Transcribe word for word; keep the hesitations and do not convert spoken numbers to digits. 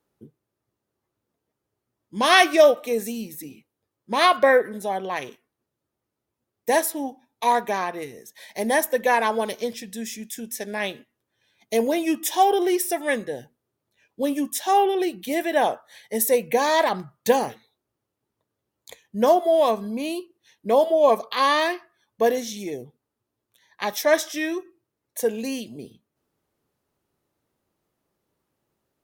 My yoke is easy. My burdens are light. That's who our God is. And that's the God I want to introduce you to tonight. And when you totally surrender, when you totally give it up and say, God, I'm done. No more of me, no more of I, but it's you. I trust you to lead me.